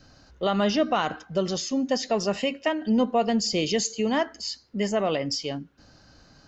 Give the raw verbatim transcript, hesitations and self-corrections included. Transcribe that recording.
La major part dels assumptes que els afecten no poden ser gestionats des de València.